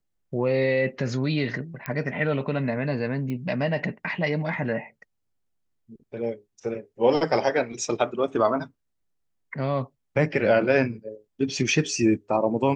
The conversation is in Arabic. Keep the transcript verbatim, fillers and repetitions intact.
والتزويغ والحاجات الحلوه اللي كنا بنعملها زمان دي بامانه كانت احلى ايام واحلى ضحك. سلام سلام، بقول لك على حاجه انا لسه لحد دلوقتي بعملها. اه. فاكر اعلان بيبسي وشيبسي بتاع رمضان؟